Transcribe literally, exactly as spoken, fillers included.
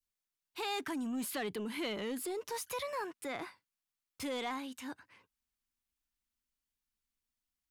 陛下に無視されても平然としてるなんて。プライド。